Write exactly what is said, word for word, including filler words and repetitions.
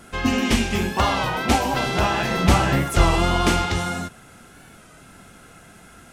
一定把我来埋葬。